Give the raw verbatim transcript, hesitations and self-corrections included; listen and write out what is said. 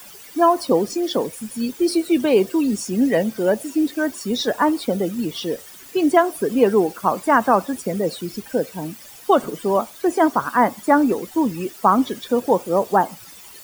要求新手司机必须具备注意行人和自行车骑士安全的意识，并将此列入考驾照之前的学习课程。霍楚说，这项法案将有助于防止车祸和晚